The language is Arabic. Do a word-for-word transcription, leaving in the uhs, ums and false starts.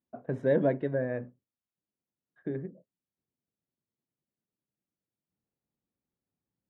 سايبها كده يعني.